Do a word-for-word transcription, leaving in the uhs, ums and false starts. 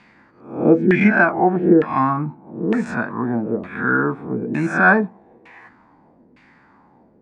Let's repeat that over here on the right side. We're going to draw a curve for the inside.